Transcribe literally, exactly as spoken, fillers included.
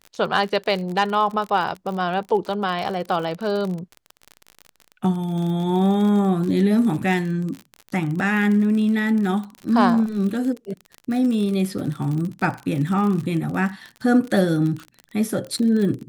ส่วนมากจะเป็นด้านนอกมากกว่าประมาณว่าปลูกต้นไม้อะไรต่ออะไรเพิ่มอ๋อในเรื่องของการแต่งบ้านนู่นนี่นั่นเนาะอืค่ะมก็คือไม่มีในส่วนของปรับเปลี่ยนห้องเพียงแต่ว่าเพิ่มเติมให้สดชื่น